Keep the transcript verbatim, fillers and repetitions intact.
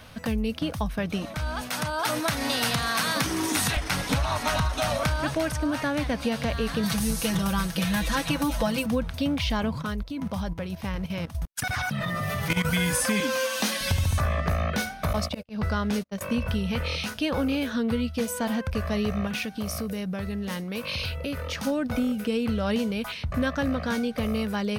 करने की ऑफर दी। रिपोर्ट्स के मुताबिक अतिया का एक इंटरव्यू के दौरान कहना था कि वो बॉलीवुड किंग शाहरुख खान की बहुत बड़ी फैन है। ऑस्ट्रिया के हुकाम ने तस्दीक की है कि उन्हें हंगरी के सरहद के करीब मशरकी सूबे बर्गनलैंड में एक छोड़ दी गई लॉरी ने नकल मकानी करने वाले